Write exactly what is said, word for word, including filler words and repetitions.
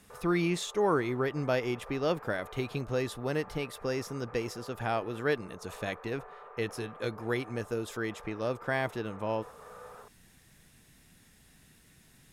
three story written by H P Lovecraft, taking place when it takes place and the basis of how it was written. It's effective. It's a, a great mythos for H P Lovecraft. It involves